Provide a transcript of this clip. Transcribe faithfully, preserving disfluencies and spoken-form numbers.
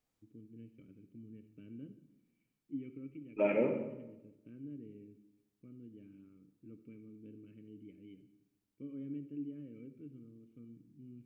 un punto en el que va a ser como un estándar. Y yo creo que ya claro. cuando en ese estándar es cuando ya lo podemos ver más en el día a día. Pues obviamente el día de hoy pues uno son,